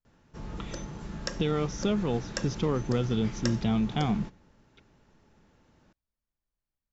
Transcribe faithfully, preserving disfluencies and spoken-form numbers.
There are several historic residences downtown.